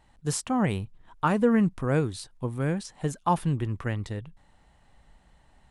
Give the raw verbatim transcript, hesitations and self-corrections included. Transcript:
The story, either in prose or verse, has often been printed.